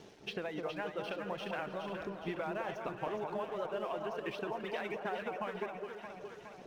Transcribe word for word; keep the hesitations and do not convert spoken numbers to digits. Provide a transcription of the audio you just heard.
و ایرانی از داشتن ماشین ارزان رو تو بی‌بهره هستن. حالا حکومت با دادن آدرس اشتباه میگه اگه تعرفه پایین